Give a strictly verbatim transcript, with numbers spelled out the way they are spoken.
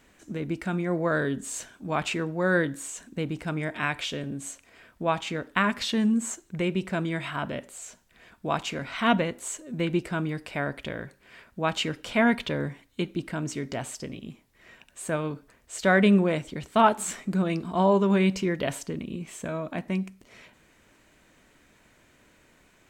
They become your words. Watch your words. They become your actions. Watch your actions. They become your habits. Watch your habits. They become your character. Watch your character. It becomes your destiny. So starting with your thoughts, going all the way to your destiny. So I think